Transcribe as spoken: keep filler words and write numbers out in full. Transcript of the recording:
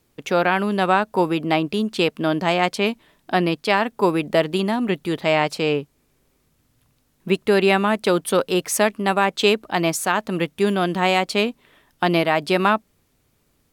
ચોરાણું નવા Covid nineteen ચેપ નોંધાયા છે અને ચાર કોવિડ દર્દીના મૃત્યુ થયા છે. વિક્ટોરિયામાં ચૌદસો એકસઠ નવા ચેપ અને સાત મૃત્યુ નોંધાયા છે અને રાજ્યમાં